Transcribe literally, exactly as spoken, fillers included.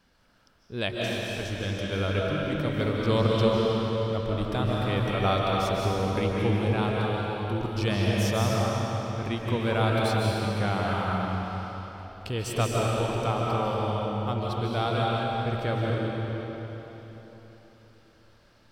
L'ex Presidente della Repubblica, ovvero Giorgio Napolitano, che tra l'altro è stato ricoverato d'urgenza. Ricoverato significa che è stato portato all'ospedale perché ha avuto